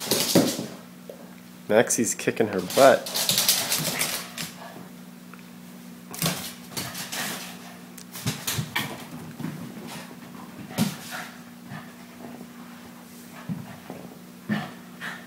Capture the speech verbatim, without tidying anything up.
Maxie's kicking her butt.